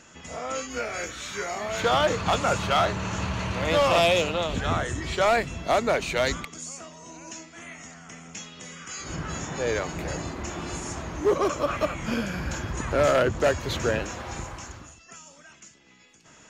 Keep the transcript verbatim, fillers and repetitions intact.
I'm not shy. Shy? I'm not shy. I ain't no. shy or no. Shy? Are you shy? I'm not shy. They don't care. All right, back to Scranton.